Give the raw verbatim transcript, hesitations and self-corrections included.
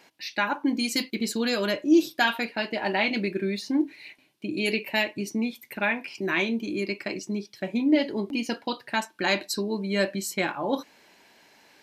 starten diese Episode oder ich darf euch heute alleine begrüßen. Die Erika ist nicht krank, nein, die Erika ist nicht verhindert und dieser Podcast bleibt so, wie er bisher auch.